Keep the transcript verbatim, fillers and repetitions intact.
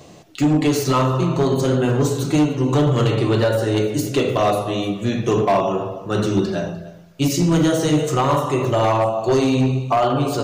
क्योंकि सलामती कौंसिल में मुस्तकिल रुकन होने की वजह से इसके पास भी वीटो पावर मौजूद है। इसी वजह से फ्रांस के खिलाफ कोई आलमी